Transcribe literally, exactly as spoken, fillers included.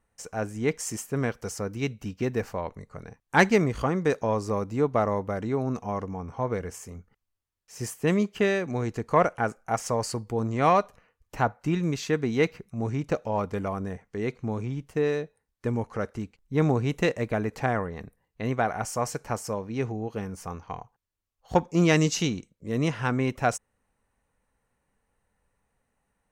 از یک سیستم اقتصادی دیگه دفاع میکنه. اگه میخوایم به آزادی و برابری و اون آرمانها برسیم، سیستمی که محیط کار از اساس و بنیاد تبدیل میشه به یک محیط عادلانه، به یک محیط دموکراتیک، یه محیط اگالیتاریان، یعنی بر اساس تساوی حقوق انسانها. خب این یعنی چی؟ یعنی همه تص...